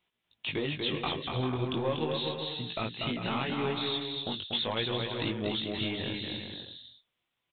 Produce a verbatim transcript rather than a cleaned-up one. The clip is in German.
Quellen zu Apollodorus sind Athenaios und Pseudo-Demosthenes.